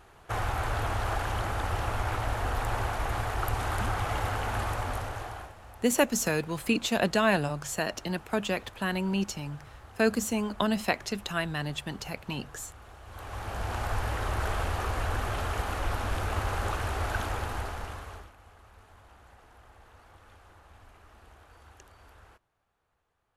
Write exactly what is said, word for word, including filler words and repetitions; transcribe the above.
This episode will feature a dialogue set in a project planning meeting, focusing on effective time management techniques.